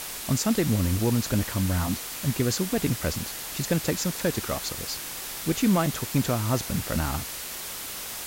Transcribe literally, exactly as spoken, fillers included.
On Sunday morning, a woman's going to come round and give us a wedding present. She's going to take some photographs of us. Would you mind talking to her husband for an hour?